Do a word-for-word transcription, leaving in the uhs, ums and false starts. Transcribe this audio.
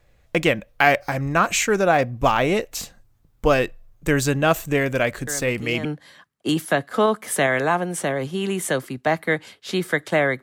again, I, I'm not sure that I buy it, but there's enough there that I could say maybe. Aoife Cook, Sarah Lavin, Sarah Healy, Sophie Becker, Schiefer Cleric